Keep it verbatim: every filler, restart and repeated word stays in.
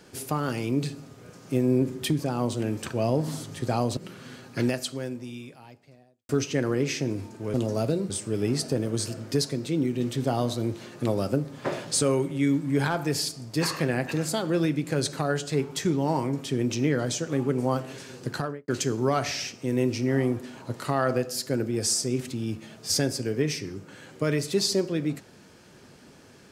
Fined in two thousand twelve, two thousand, and that's when the iPad first generation was eleven was released, and it was discontinued in two thousand eleven. So you you have this disconnect, and it's not really because cars take too long to engineer. I certainly wouldn't want the car maker to rush in engineering a car that's going to be a safety sensitive issue, but it's just simply because